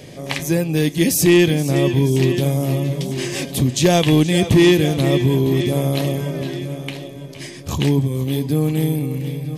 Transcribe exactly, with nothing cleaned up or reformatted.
زندگی سیر نبودم، تو جوونی پیر نبودم. خوب میدونی